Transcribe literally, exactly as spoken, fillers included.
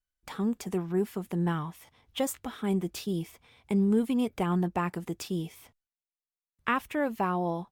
tongue to the roof of the mouth, just behind the teeth, and moving it down the back of the teeth. After a vowel,